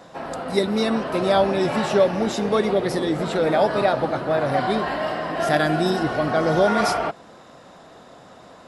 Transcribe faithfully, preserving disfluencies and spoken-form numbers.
Y el M I E M tenía un edificio muy simbólico que es el edificio de la Ópera, a pocas cuadras de aquí, Sarandí y Juan Carlos Gómez.